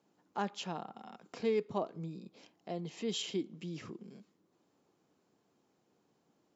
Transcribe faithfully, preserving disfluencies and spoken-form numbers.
Acar, Clay Pot Mee and Fish Head Bee Hoon